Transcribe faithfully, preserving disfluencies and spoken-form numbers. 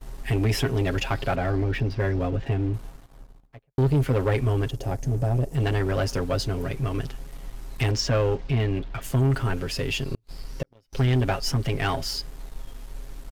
and we certainly never talked about our emotions very well with him. I kept looking for the right moment to talk to him about it, and then I realized there was no right moment. And so in a phone conversation that was planned about something else,